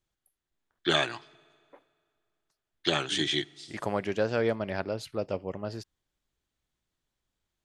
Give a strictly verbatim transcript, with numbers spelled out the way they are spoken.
Claro, claro, sí, Y, sí. y como yo ya sabía manejar las plataformas,